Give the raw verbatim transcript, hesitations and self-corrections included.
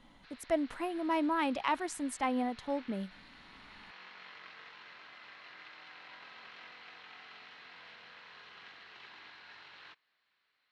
It's been preying on my mind ever since Diana told me.